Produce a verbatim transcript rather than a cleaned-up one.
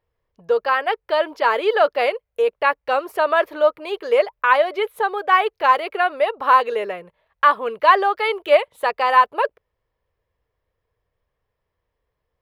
दोकानक कर्मचारीलोकनि एकटा कम समर्थ लोकनिक लेल आयोजित सामुदायिक कार्यक्रममे भाग लेलनि आ हुनका लोकनिकेँ सकारात्मक प्रतिक्रिया देलनि।